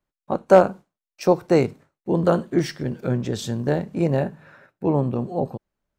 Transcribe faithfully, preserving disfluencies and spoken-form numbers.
Hatta çok değil, bundan üç gün öncesinde yine bulunduğum okul